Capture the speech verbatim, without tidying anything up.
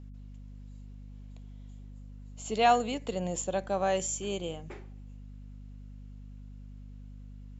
сериал ветреный сороковая серия